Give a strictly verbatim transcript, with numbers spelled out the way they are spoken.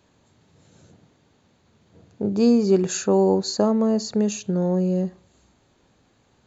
дизель шоу самое смешное